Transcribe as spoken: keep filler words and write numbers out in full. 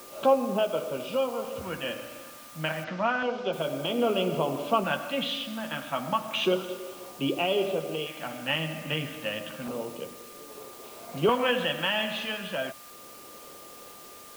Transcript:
kan hebben gezorgd voor de merkwaardige mengeling van fanatisme en gemakzucht die eigen bleek aan mijn leeftijdgenoten. Jongens en meisjes uit